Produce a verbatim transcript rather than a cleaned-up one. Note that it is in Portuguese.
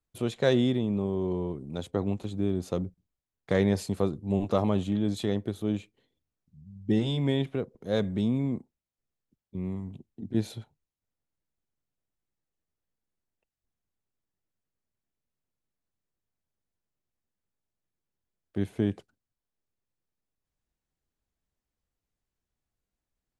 pessoas caírem no, nas perguntas dele, sabe? Caírem assim, faz, montar armadilhas e chegar em pessoas bem menos. Pre- É, bem. Em, em pesso- Perfeito.